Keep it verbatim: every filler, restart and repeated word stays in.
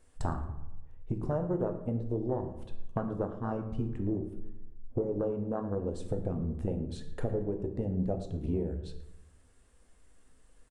time, he clambered up into the loft under the high-peaked roof, where lay numberless forgotten things covered with the dim dust of years.